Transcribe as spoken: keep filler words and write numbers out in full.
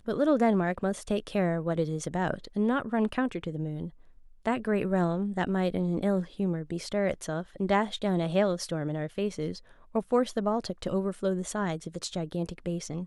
But little Denmark must take care what it is about, and not run counter to the moon. That great realm, that might in an ill humour bestir itself, and dash down a hailstorm in our faces, or force the Baltic to overflow the sides of its gigantic basin.